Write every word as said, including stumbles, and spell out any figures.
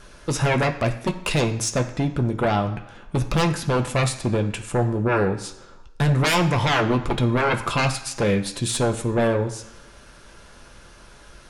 was held up by thick canes stuck deep in the ground, with planks made frosted in to form the walls, and round the hall we put a row of cask staves to serve for rails.